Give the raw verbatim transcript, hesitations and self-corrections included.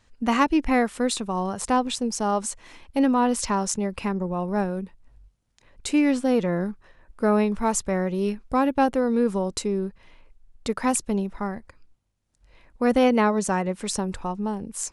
The happy pair first of all established themselves in a modest house near Camberwell Road. Two years later, growing prosperity brought about the removal to De Crespigny Park, where they had now resided for some twelve months.